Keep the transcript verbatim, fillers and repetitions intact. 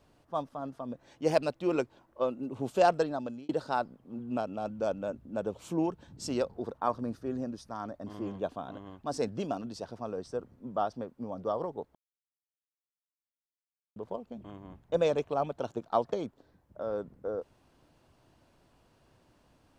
van, van, van. Je hebt natuurlijk, uh, hoe verder je naar beneden gaat, naar, naar, naar, naar de vloer, zie je over het algemeen veel Hindustanen en veel Javanen. Mm-hmm. Maar zijn die mannen die zeggen van luister, baas, me want doe ook op. Bevolking. Mm-hmm. In mijn reclame tracht ik altijd uh, uh,